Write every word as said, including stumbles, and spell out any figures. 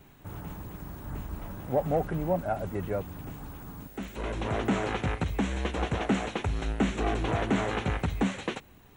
What more can you want out of your job?